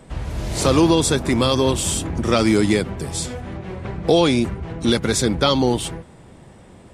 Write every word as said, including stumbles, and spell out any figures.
Saludos, estimados radioyentes. Hoy le presentamos